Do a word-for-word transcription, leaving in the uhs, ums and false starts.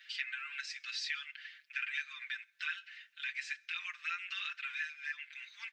genera una situación de riesgo ambiental, la que se está abordando a través de un conjunto